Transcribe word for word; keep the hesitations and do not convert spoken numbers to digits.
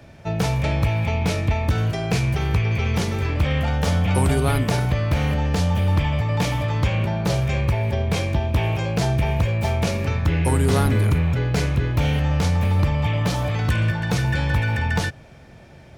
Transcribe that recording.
Audiolandia. Audiolandia.